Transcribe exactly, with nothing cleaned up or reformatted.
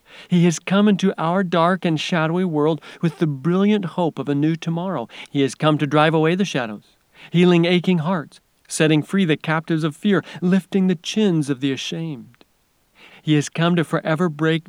He has come into our dark and shadowy world with the brilliant hope of a new tomorrow. He has come to drive away the shadows, healing aching hearts, setting free the captives of fear, lifting the chins of the ashamed. He has come to forever break